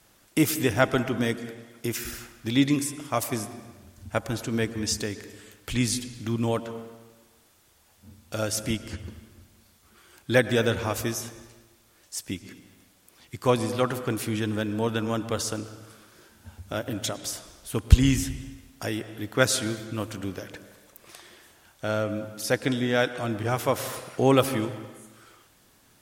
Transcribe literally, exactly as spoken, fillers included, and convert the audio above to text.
if they happen to make, if the leading Hafiz happens to make a mistake, please do not uh, speak. Let the other Hafiz speak. It causes a lot of confusion when more than one person uh, interrupts. So please, I request you not to do that. Um, secondly, I, on behalf of all of you,